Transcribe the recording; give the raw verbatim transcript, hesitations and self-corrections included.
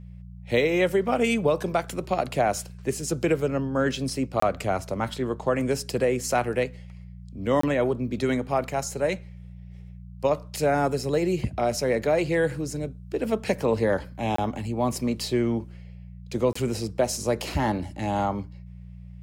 Hey everybody, welcome back to the podcast. This is a bit of an emergency podcast. I'm actually recording this today, Saturday. Normally I wouldn't be doing a podcast today, but uh, there's a lady, uh, sorry, a guy here who's in a bit of a pickle here, um, and he wants me to to go through this as best as I can. Um,